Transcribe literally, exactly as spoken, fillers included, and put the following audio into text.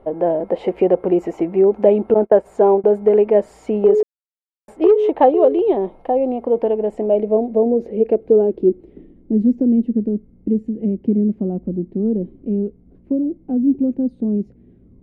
da, da chefia da Polícia Civil, da implantação das delegacias. Ixi, caiu a linha? Caiu a linha com a doutora Gracimelli, vamos, vamos recapitular aqui. Mas justamente o que eu estou é, querendo falar com a doutora é, foram as implantações.